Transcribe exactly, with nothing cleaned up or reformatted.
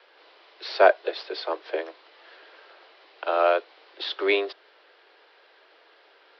set list or something. Uh, screen